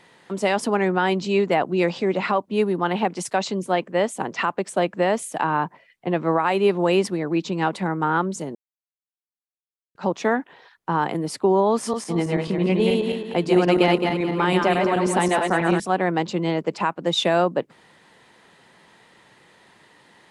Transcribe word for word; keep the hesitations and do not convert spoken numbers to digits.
I also want to remind you that we are here to help you. We want to have discussions like this on topics like this uh, in a variety of ways. We are reaching out to our moms and culture uh, in the schools and in their community. I do want to again, again remind everyone to sign up for our newsletter. I mentioned it at the top of the show, but